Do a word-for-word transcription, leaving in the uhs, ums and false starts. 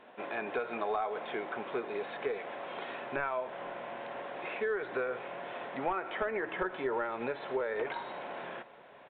and doesn't allow it to completely escape. Now, here is the, you want to turn your turkey around this way